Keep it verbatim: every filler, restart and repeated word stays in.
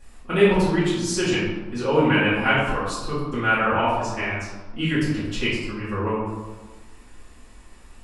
Unable to reach a decision, his own men and Hadforce took the matter off his hands, eager to give chase to Rivarol.